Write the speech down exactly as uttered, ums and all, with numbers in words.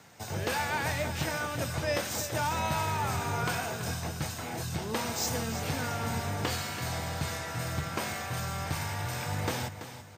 Like counterfeit stars, watch them come.